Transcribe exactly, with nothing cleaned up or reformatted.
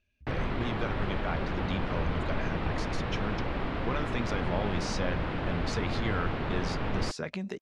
But you've got to bring it back to the depot, and you've got to have access to charging. One of the things I've always said and say here is the second that